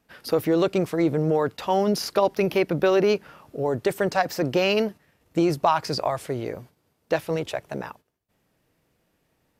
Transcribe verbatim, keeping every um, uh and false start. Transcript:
So if you're looking for even more tone sculpting capability or different types of gain, these boxes are for you. Definitely check them out.